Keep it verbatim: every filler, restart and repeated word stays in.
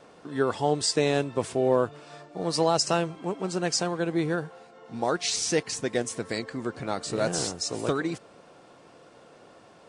your homestand before. When was the last time? When's the next time we're going to be here? March sixth against the Vancouver Canucks. So yeah, that's so like, thirty.